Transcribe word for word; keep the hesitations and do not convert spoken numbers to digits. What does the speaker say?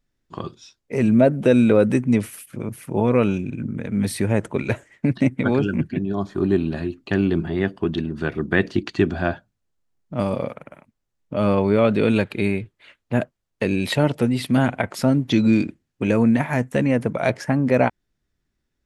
خالص. المادة اللي ودتني في في ورا المسيوهات كلها. فاكر بص. لما كان يقف يقول اللي هيتكلم هياخد الفيربات يكتبها. اه اه، ويقعد يقول لك ايه؟ لا، الشرطة دي اسمها اكسنت جي، ولو الناحية التانية تبقى اكسنجرا.